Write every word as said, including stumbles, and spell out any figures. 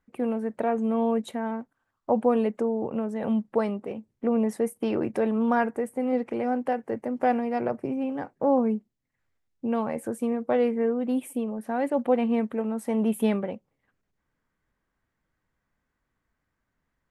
que uno se trasnocha, o ponle tú, no sé, un puente, lunes festivo, y tú el martes tener que levantarte temprano e ir a la oficina, uy, no, eso sí me parece durísimo, ¿sabes? O por ejemplo, no sé, en diciembre.